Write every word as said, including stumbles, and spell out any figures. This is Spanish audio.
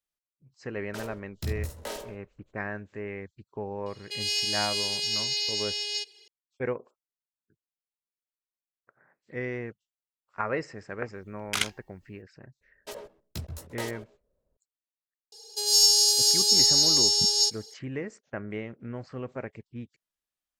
se le viene a la mente eh, picante, picor, enchilado, ¿no? Todo eso. Pero eh, a veces, a veces, no, no te confíes, ¿eh? Eh, Aquí utilizamos los, los chiles también, no solo para que pique,